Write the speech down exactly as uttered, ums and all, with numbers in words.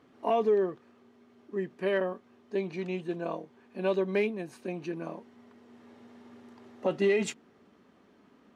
other repair things you need to know and other maintenance things you know. But the H